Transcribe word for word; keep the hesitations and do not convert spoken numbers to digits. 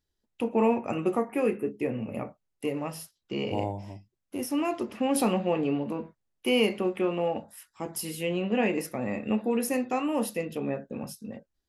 ところ、あの部下教育っていうのもやってましあて、あ、で、その後本社の方に戻って、東京のはちじゅうにんぐらいですかね、のコールセンターの支店長もやってますね。